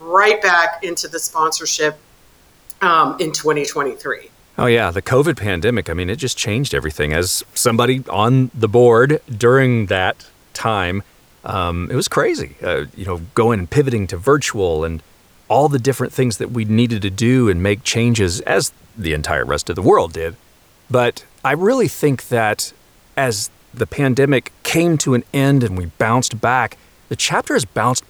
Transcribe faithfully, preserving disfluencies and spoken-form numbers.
right back into the sponsorship um, in twenty twenty-three. Oh, yeah. The COVID pandemic, I mean, it just changed everything. As somebody on the board during that time, um, it was crazy, uh, you know, going and pivoting to virtual and all the different things that we needed to do and make changes as the entire rest of the world did. But I really think that as the pandemic came to an end and we bounced back, the chapter has bounced